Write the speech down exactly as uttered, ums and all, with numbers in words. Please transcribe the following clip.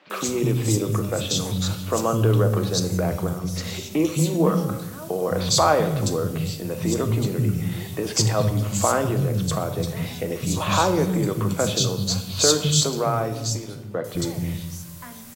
creative theater professionals from underrepresented backgrounds. If you work or aspire to work in the theater community, this can help you find your next project. And if you hire theater professionals, search the Rise Theater Directory